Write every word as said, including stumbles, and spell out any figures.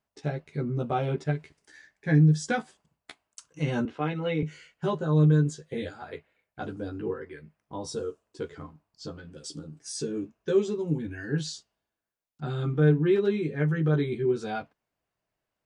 tech and the biotech kind of stuff. And finally, Health Elements A I out of Bend, Oregon, also took home some investment. So those are the winners. Um, but really, everybody who was at